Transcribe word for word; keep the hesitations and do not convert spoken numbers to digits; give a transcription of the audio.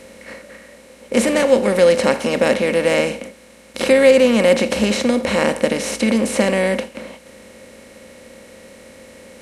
Isn't that what we're really talking about here today? Curating an educational path that is student-centered